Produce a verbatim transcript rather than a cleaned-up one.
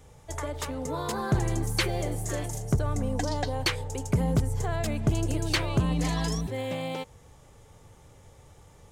That you warn sisters, stormy weather, because it's Hurricane Katrina.